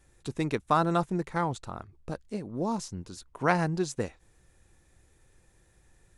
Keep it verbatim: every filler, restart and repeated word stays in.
to think it fine enough in the cow's time, but it wasn't as grand as this.